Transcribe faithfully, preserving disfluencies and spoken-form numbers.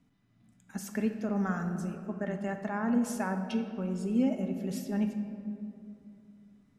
Ha scritto romanzi, opere teatrali, saggi, poesie e riflessioni